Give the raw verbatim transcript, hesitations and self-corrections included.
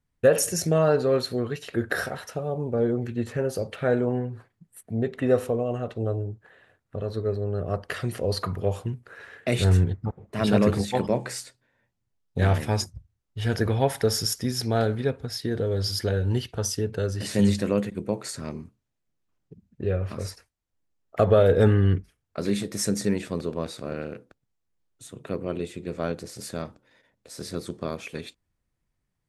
Letztes Mal soll es wohl richtig gekracht haben, weil irgendwie die Tennisabteilung Mitglieder verloren hat und dann war da sogar so eine Art Kampf ausgebrochen. Echt? Ähm, Da haben ich da hatte Leute sich gehofft, geboxt? ja, Nein. fast. Ich hatte gehofft, dass es dieses Mal wieder passiert, aber es ist leider nicht passiert, da sich Als wenn sich die, da Leute geboxt haben. ja, Krass. fast. Aber ähm, Also ich distanziere mich von sowas, weil so körperliche Gewalt, das ist ja, das ist ja super schlecht.